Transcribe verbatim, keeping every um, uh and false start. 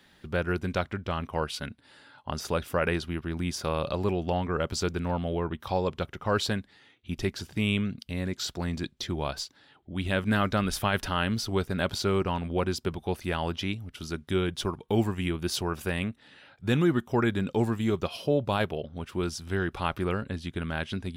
better than Doctor Don Carson. On Select Fridays, we release a, a little longer episode than normal where we call up Doctor Carson. He takes a theme and explains it to us. We have now done this five times with an episode on what is biblical theology, which was a good sort of overview of this sort of thing. Then we recorded an overview of the whole Bible, which was very popular, as you can imagine. Thank